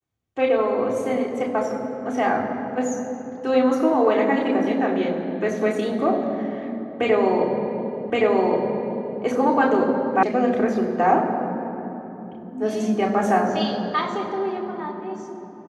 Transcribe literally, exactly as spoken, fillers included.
pero se, se pasó. O sea, pues tuvimos como buena calificación también, pues fue cinco, pero, pero es como cuando vaya con el resultado, no sé si te ha Mm, pasado. sí, así estuve yo con Andrés.